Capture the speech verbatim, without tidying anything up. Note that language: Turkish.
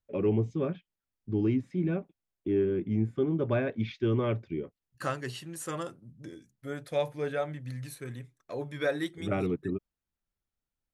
aroması var. Dolayısıyla e, insanın da bayağı iştahını artırıyor. Kanka şimdi sana e, böyle tuhaf bulacağım bir bilgi söyleyeyim. O biberli ekmeğin Ver içinde bakalım.